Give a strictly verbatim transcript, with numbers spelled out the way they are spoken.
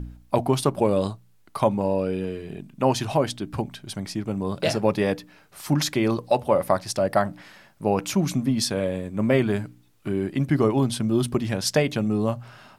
Augustoprøret kommer, øh, når sit højeste punkt, hvis man kan sige det på en måde. Ja. Altså hvor det er et full-scale oprør faktisk, der er i gang, hvor tusindvis af normale øh, indbyggere i Odense mødes på de her stadionmøder,